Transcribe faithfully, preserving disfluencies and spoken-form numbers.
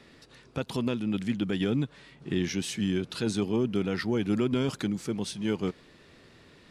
patronale de notre ville de Bayonne. Et je suis très heureux de la joie et de l'honneur que nous fait Monseigneur